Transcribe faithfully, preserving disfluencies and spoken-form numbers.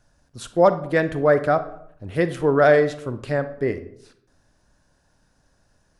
The squad began to wake up and heads were raised from camp beds.